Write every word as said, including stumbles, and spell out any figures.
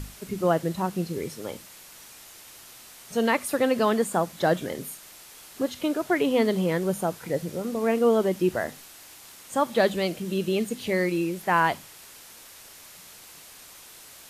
the people I've been talking to recently. So next we're going to go into self-judgments, which can go pretty hand in hand with self-criticism, but we're going to go a little bit deeper. Self-judgment can be the insecurities that